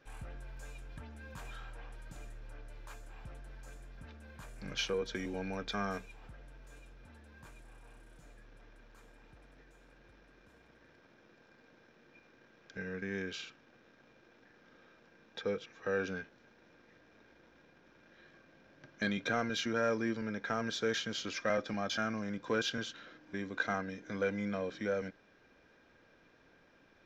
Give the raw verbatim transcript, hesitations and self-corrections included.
I'm gonna show it to you one more time. There it is. Touch version. Any comments you have, leave them in the comment section. Subscribe to my channel. Any questions, leave a comment and let me know if you have any.